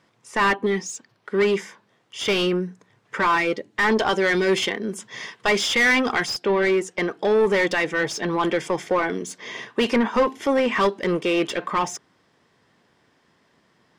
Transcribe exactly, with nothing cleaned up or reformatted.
sadness, grief, shame, pride, and other emotions. By sharing our stories in all their diverse and wonderful forms, we can hopefully help engage across